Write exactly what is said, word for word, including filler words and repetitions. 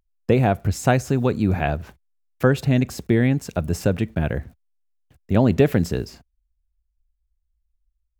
They have precisely what you have, first-hand experience of the subject matter. The only difference is